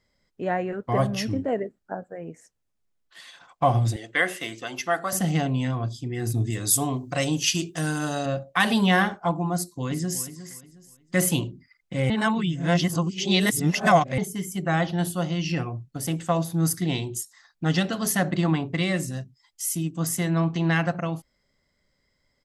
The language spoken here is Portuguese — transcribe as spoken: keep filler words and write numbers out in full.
E aí eu tenho muito Ótimo. interesse em fazer isso. Ó, Rosângela, perfeito. A gente marcou essa reunião aqui mesmo via Zoom para a gente ah, alinhar algumas coisas. Que assim, é, na U I V, a gestão de dinheiro é necessidade na sua região. Eu sempre falo para os meus clientes. Não adianta você abrir uma empresa se você não tem nada para